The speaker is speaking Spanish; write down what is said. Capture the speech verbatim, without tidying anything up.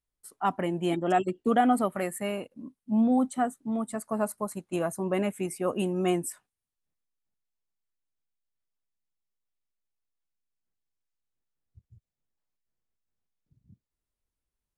aprendiendo. La lectura nos ofrece muchas, muchas cosas positivas, un beneficio inmenso.